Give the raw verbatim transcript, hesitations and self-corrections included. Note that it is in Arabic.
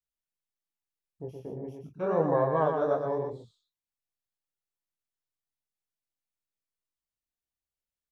مش مش فاكرهم مع بعض أنا خالص.